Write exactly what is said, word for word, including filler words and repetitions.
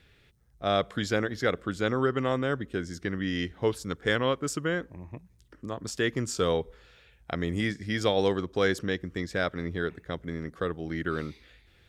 Uh, presenter, he's got a presenter ribbon on there because he's going to be hosting the panel at this event. Mm-hmm. If I'm not mistaken. So, I mean, he's he's all over the place, making things happen here at the company. An incredible leader, and